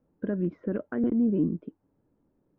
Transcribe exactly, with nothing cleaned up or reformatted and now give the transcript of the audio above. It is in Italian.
sopravvissero agli anni venti.